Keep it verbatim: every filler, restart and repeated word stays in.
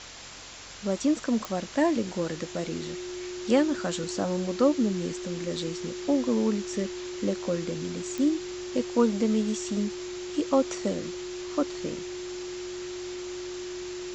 В латинском квартале города Парижа я нахожу самым удобным местом для жизни угол улицы L'École de Médecine, École de Médecine и Haute-Feuille, Haute-Feuille.